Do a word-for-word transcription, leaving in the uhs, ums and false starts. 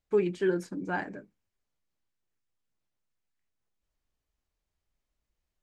不一致的存在的。